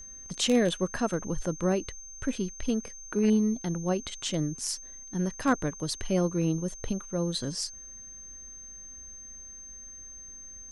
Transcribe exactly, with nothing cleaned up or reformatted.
The chairs were covered with the bright, pretty pink, green, and white chintz, and the carpet was pale green with pink roses.